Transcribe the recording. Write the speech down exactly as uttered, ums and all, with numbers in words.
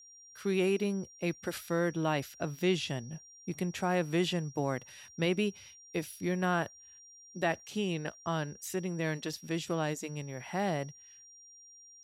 creating a preferred life, a vision. You can try a vision board. Maybe if you're not that keen on sitting there and just visualizing in your head,